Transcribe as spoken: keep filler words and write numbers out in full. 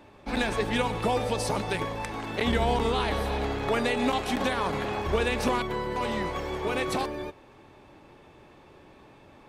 If you don't go for something in your own life, when they knock you down, when they try on you, when they talk